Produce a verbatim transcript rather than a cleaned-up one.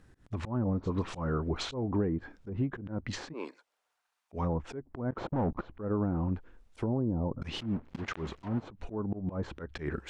The violence of the fire was so great that he could not be seen, while a thick black smoke spread around, throwing out a heat which was unsupportable by spectators.